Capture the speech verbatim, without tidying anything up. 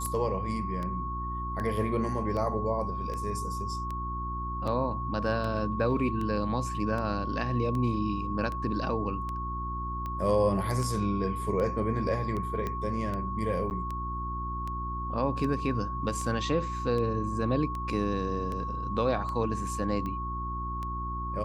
مستوى رهيب يعني. حاجة غريبة ان هم بيلعبوا بعض في الاساس اساسا. اه، ما ده الدوري المصري ده الاهلي يا ابني مرتب الاول. اه انا حاسس ال- الفروقات ما بين الاهلي والفرق التانية كبيرة قوي. اه كده كده، بس انا شايف آه، الزمالك آه، ضايع خالص السنه دي.